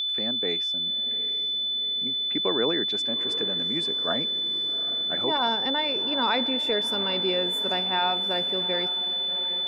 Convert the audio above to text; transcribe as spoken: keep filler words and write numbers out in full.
fan base, and you people really are just interested in the music, right? I hope. Yeah, and I, you know, I do share some ideas that I have that I feel very